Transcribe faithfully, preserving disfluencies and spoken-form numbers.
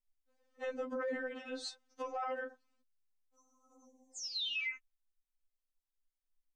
And the brighter it is, the louder.